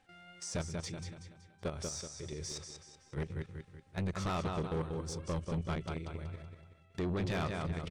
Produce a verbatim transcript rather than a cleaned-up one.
seventeen. Thus it is written. And the cloud of the Lord was above them by day. They went out and